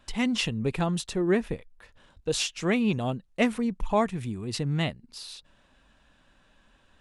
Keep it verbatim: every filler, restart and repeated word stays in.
Tension becomes terrific. The strain on every part of you is immense.